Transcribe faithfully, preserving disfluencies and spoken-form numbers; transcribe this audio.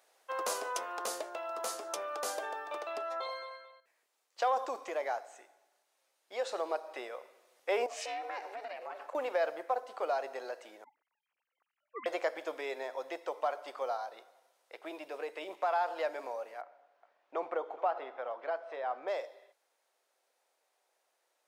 Ciao a tutti ragazzi, io sono Matteo e insieme vedremo alcuni verbi particolari del latino. Avete capito bene, ho detto particolari e quindi dovrete impararli a memoria. Non preoccupatevi però, grazie a me